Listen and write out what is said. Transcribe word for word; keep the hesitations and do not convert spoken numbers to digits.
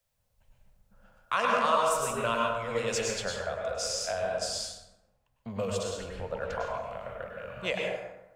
I'm honestly not nearly as concerned about this as most of the people that are talking about it right now. Yeah.